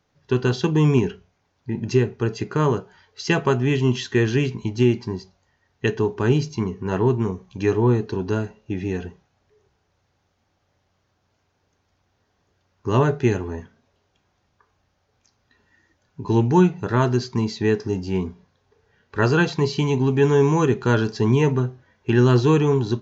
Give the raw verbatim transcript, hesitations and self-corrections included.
в тот особый мир, где протекала вся подвижническая жизнь и деятельность этого поистине народного героя труда и веры. Глава первая. Голубой, радостный и светлый день. Прозрачной синей глубиной моря кажется небо, или лазоревым